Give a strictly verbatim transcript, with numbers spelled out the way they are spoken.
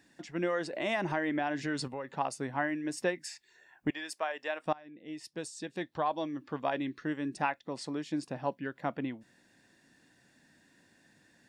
Entrepreneurs and hiring managers avoid costly hiring mistakes. We do this by identifying a specific problem and providing proven tactical solutions to help your company.